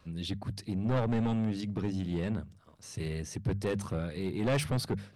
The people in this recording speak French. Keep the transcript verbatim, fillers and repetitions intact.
j'écoute énormément de musique brésilienne. C'est, c'est peut-être... Et, et là, je pense que